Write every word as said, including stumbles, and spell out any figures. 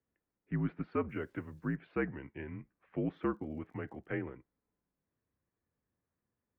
He was the subject of a brief segment in Full Circle with Michael Palin.